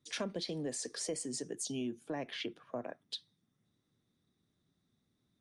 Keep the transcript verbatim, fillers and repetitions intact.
trumpeting the successes of its new flagship product.